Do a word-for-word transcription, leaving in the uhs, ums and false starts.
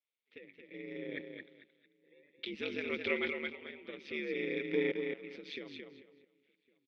eh, quizás en nuestro mejor momento así de, de organización.